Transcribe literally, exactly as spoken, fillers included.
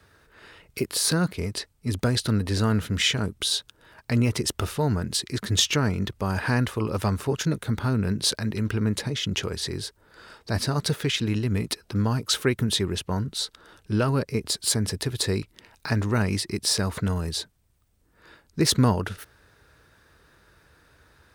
Its circuit is based on a design from Schoeps, and yet its performance is constrained by a handful of unfortunate components and implementation choices that artificially limit the mic's frequency response, lower its sensitivity, and raise its self-noise. This mod